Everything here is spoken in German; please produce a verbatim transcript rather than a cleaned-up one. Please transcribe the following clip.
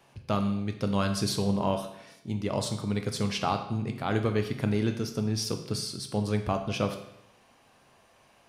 dann mit der neuen Saison auch in die Außenkommunikation starten, egal über welche Kanäle das dann ist, ob das Sponsoring, Partnerschaft,